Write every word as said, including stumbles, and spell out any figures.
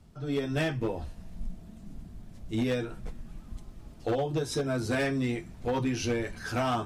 raduje nebo, jer ovde se na zemlji podiže hram